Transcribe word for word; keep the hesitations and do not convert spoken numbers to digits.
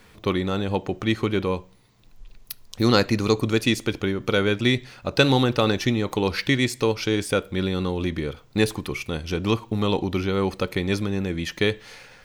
ktorí na neho po príchode do United v roku dvetisícpäť prevedli a ten momentálne činí okolo štyristošesťdesiat miliónov libier. Neskutočné, že dlh umelo udržiavajú v takej nezmenenej výške.